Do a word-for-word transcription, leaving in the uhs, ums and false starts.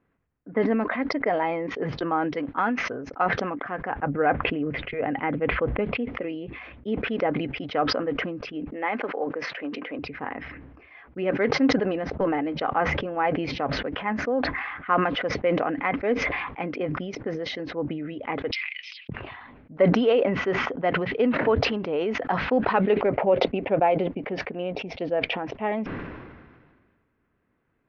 The Democratic Alliance is demanding answers after Mokaka abruptly withdrew an advert for thirty-three E P W P jobs on the twenty-ninth of August twenty twenty-five. We have written to the municipal manager asking why these jobs were cancelled, how much was spent on adverts, and if these positions will be re-advertised. The D A insists that within fourteen days, a full public report be provided because communities deserve transparency.